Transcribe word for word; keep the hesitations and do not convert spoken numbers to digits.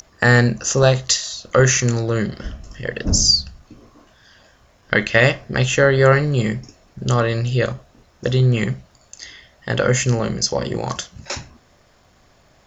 and select Ocean Loom. Here it is. Okay, make sure you're in New, not in here, but in New, and Ocean Loom is what you want.